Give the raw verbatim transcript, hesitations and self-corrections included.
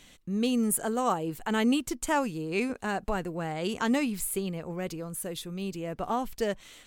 means alive. And I need to tell you, uh, by the way, I know you've seen it already on social media, but after